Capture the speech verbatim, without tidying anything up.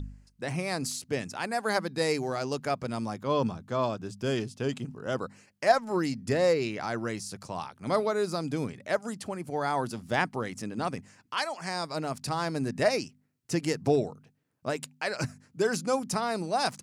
The hand spins. I never have a day where I look up and I'm like, oh my God, this day is taking forever. Every day I race the clock, no matter what it is I'm doing. Every twenty-four hours evaporates into nothing. I don't have enough time in the day to get bored. Like, I don't, there's no time left.